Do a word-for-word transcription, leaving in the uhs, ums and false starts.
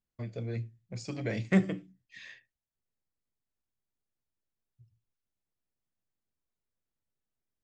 também, mas tudo bem.